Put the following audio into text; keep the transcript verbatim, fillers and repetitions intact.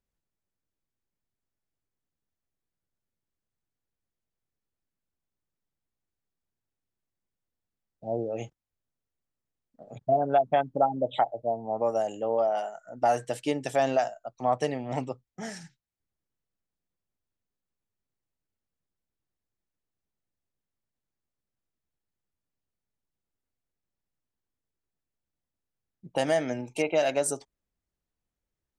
ايوه ايوه. فعلا، لا فعلا طلع عندك حق في الموضوع ده، اللي هو بعد التفكير انت فعلا لا اقنعتني بالموضوع. تمام، من كده كده الاجازه